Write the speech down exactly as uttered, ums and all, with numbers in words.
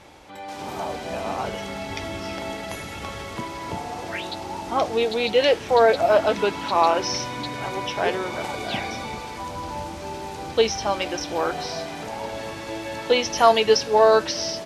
Oh, God. Oh, we, we did it for a, a good cause. I will try to remember that. Please tell me this works. Please tell me this works.